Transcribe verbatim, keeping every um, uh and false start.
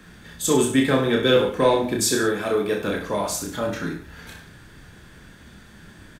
So it was becoming a bit of a problem considering how do we get that across the country.